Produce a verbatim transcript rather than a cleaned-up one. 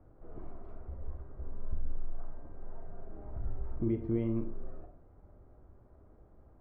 between